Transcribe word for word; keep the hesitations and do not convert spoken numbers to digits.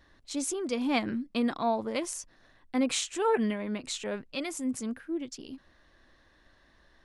She seemed to him, in all this, an extraordinary mixture of innocence and crudity.